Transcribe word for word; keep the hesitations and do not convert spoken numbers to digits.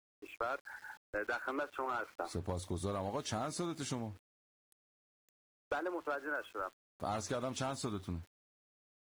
کشور در خدمت شما هستم. سپاسگزارم. آقا چند سالته شما؟ بله متوجه نشدم. عرض کردم چند سالتونه؟